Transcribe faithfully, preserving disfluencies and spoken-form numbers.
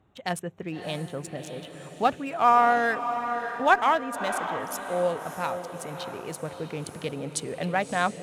as the three angels message. What we are, what are these messages all about, essentially, is what we're going to be getting into. And right now,